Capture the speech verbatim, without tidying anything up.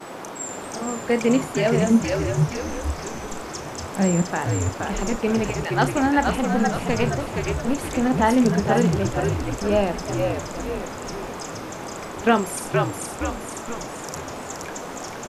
اه بجد نفسي قوي قوي قوي قوي قوي. ايوه فعلا. دي حاجات جميله جدا، اصلا انا بحب الموسيقى جدا. نفسي كمان اتعلم الجيتار الالكتريكي. يا درامز.